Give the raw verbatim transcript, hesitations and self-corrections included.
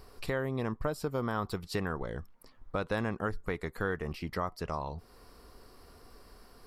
carrying an impressive amount of dinnerware, but then an earthquake occurred and she dropped it all.